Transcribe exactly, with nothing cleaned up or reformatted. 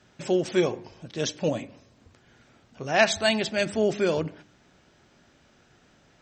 fulfilled at this point. The last thing that's been fulfilled